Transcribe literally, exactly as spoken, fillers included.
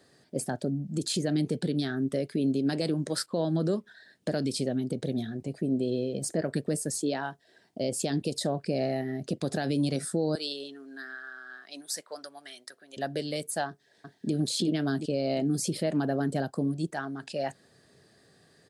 è stato decisamente premiante, quindi magari un po' scomodo, però decisamente premiante, quindi spero che questo sia, eh, sia anche ciò che, che potrà venire fuori in, una, in un secondo momento, quindi la bellezza di un cinema che non si ferma davanti alla comodità, ma che